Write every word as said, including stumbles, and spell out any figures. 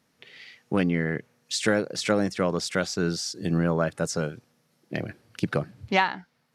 when you're str- struggling through all the stresses in real life, that's a, anyway, keep going. Yeah.